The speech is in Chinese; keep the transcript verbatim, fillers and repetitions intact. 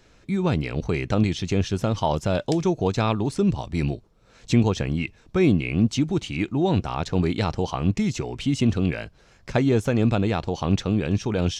域外年会当地时间十三号在欧洲国家卢森堡闭幕。经过审议，贝宁、吉布提、卢旺达成为亚投行第九批新成员。开业三年半的亚投行成员数量